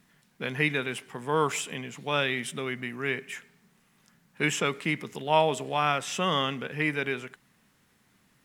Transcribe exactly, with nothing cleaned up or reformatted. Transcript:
than he that is perverse in his ways, though he be rich. Whoso keepeth the law is a wise son, but he that is a